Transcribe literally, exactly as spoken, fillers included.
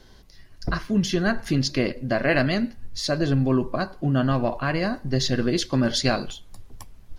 Ha funcionat fins que, darrerament, s'ha desenvolupat una nova àrea de serveis comercials.